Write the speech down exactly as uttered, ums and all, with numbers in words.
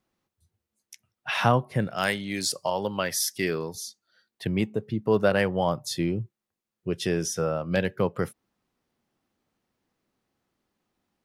how can I use all of my skills to meet the people that I want to, which is uh, medical professionals